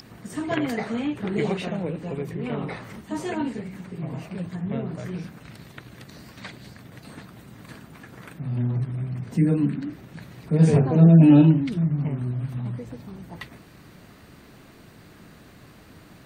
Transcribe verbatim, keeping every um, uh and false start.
참관인한테 결례적이라고 얘기하거든요. 사실 확인 좀 부탁드립니다. 가능한지. 어, 지금 그 사건은 어,